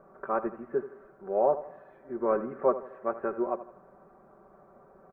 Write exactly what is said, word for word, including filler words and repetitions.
gerade dieses Wort überliefert, was ja so ab